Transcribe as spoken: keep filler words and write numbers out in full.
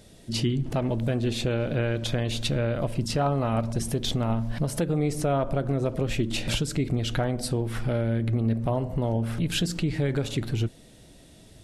Tam odbędzie się część oficjalna, artystyczna. No z tego miejsca pragnę zaprosić wszystkich mieszkańców gminy Pątnów i wszystkich gości, którzy